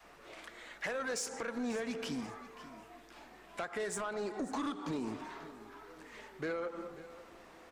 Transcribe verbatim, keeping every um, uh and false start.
Herodes první veliký, také zvaný Ukrutný, byl